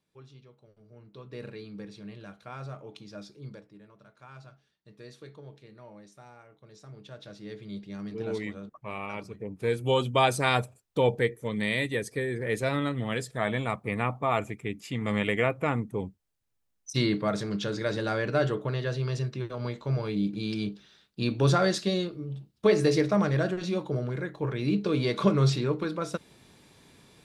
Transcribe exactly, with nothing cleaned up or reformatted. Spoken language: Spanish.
bolsillo conjunto de reinversión en la casa o quizás invertir en otra casa. Entonces fue como que no, esta, con esta muchacha sí definitivamente las Uy, cosas van a estar parce, muy entonces vos vas a tope con ella. Es que esas son las mujeres que valen la pena, parce. Qué chimba, me alegra tanto. Sí, parce, muchas gracias. La verdad, yo con ella sí me he sentido muy cómodo y, y, y vos sabes que, pues de cierta manera yo he sido como muy recorridito y he conocido pues bastante